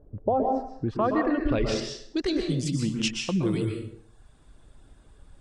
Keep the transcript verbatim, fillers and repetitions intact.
but resided in a place within easy reach of Nui.